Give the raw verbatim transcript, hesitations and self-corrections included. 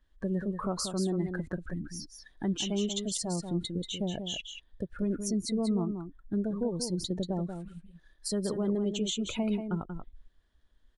the little cross from the neck of the prince, and changed herself into a church, the prince into a monk, and the horse into the belfry, so that when the magician came up,